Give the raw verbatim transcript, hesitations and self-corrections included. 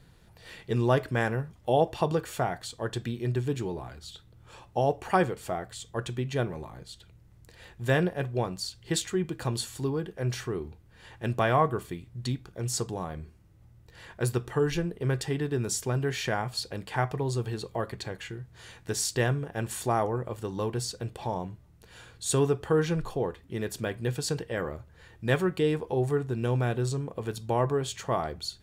In like manner, all public facts are to be individualized. All private facts are to be generalized. Then at once history becomes fluid and true, and biography deep and sublime. As the Persian imitated in the slender shafts and capitals of his architecture the stem and flower of the lotus and palm, so the Persian court in its magnificent era never gave over the nomadism of its barbarous tribes